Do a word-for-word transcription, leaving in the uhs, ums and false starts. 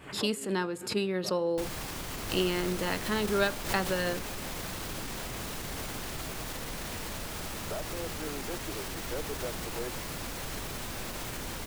Houston, I was two years old, and uh, kind of grew up as a That man's really ridiculous. He said that that's the way